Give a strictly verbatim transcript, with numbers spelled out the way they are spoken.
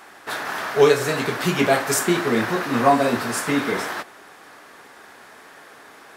Or as I said, you can piggyback the speaker input and run that into the speakers.